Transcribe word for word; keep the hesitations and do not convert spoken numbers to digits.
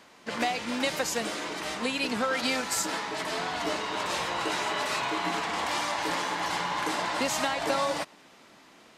Magnificent, leading her Utes. This night, though,